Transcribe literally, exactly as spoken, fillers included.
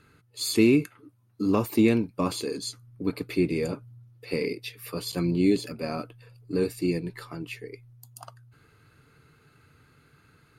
See Lothian Buses Wikipedia page for some news about Lothian Country.